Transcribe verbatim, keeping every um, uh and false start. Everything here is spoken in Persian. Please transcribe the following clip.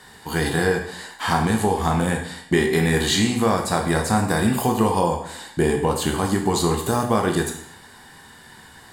غیره همه و همه به انرژی و طبیعتاً در این خودروها به باتری‌های بزرگتر برای